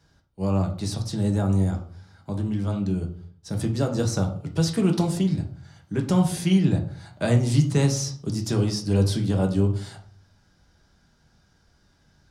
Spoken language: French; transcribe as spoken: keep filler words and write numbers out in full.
Voilà, qui est sorti l'année dernière, en deux mille vingt-deux. Ça me fait bien de dire ça. Parce que le temps file. Le temps file à une vitesse, auditoriste de la Tsugi Radio.